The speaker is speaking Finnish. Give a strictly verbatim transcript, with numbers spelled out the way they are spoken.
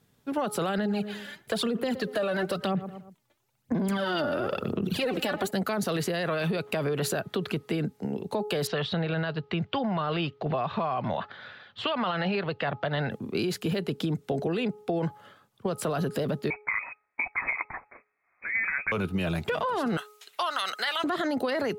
ruotsalainen, niin tässä oli tehty tällainen tota, hirvikärpästen kansallisia eroja hyökkäävyydessä tutkittiin kokeissa, jossa niille näytettiin tummaa liikkuvaa haamua. Suomalainen hirvikärpänen iski heti kimppuun kuin limppuun. Ruotsalaiset eivät y... On nyt mielenkiintoista. On, on, on. Näillä on vähän niin kuin eri